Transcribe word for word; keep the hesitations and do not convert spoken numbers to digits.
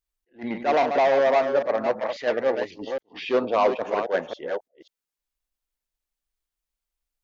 Limitar l'amplada de banda per a no percebre les distorsions a alta freqüència.